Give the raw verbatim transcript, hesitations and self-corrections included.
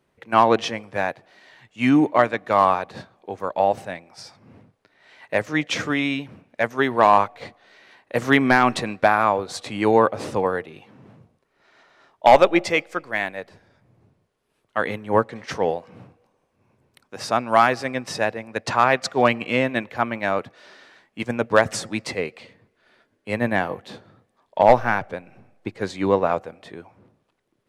acknowledging that you are the God over all things. Every tree, every rock, every mountain bows to your authority. All that we take for granted are in your control. The sun rising and setting, the tides going in and coming out, even the breaths we take in and out, all happen because you allow them to.